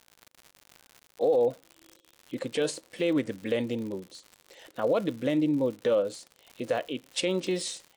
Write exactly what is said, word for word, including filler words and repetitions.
or you could just play with the blending modes. Now what the blending mode does is that it changes